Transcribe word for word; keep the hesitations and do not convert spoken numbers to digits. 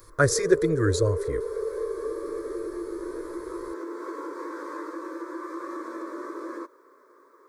I see the finger is off you.